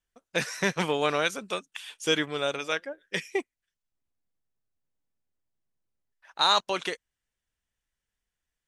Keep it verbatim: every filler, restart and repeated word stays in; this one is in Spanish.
Pues bueno, eso entonces sería una resaca. Ah, porque